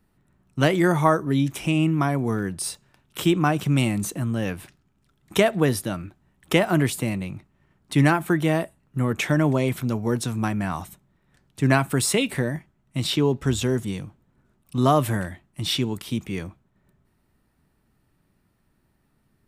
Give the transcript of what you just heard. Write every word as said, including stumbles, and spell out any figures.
Let your heart retain my words. Keep my commands and live. Get wisdom. Get understanding. Do not forget nor turn away from the words of my mouth. Do not forsake her, and she will preserve you. Love her, and she will keep you.